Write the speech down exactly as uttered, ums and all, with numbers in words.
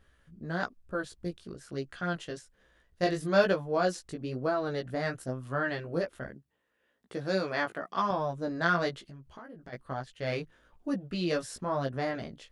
not perspicuously conscious that his motive was to be well in advance of Vernon Whitford, to whom, after all, the knowledge imparted by Crossjay would be of small advantage.